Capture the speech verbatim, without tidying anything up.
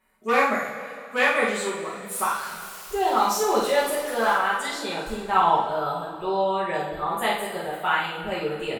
grammar grammar 就是文法。对，老师，我觉得这个啊，之前有听到呃很多人好像在这个的发音会有点